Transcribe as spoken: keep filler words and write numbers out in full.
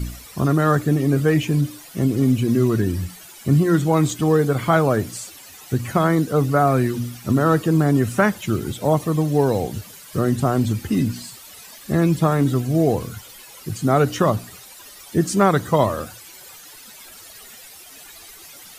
on American innovation and ingenuity. And here's one story that highlights the kind of value American manufacturers offer the world during times of peace and times of war. It's not a truck. It's not a car.